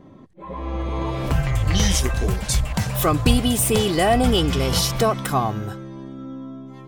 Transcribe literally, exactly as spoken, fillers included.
News Report from b b c learning english dot com.